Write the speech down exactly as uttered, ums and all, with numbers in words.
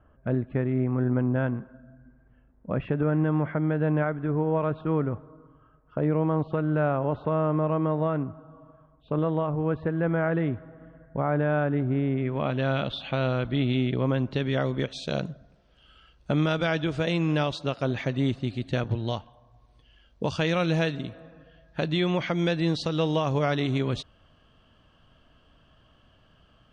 الكريم المنان، وأشهد أن محمدًا عبده ورسوله خير من صلى وصام رمضان، صلى الله وسلم عليه وعلى آله وعلى أصحابه ومن تبعه بإحسان. أما بعد، فإن أصدق الحديث كتاب الله، وخير الهدي هدي محمد صلى الله عليه وسلم،